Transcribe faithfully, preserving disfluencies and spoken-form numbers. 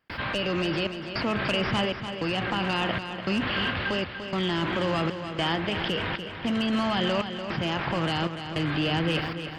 pero me lleva sorpresa de que voy a pagar hoy, pues con la probabilidad de que ese mismo valor sea cobrado el día de hoy.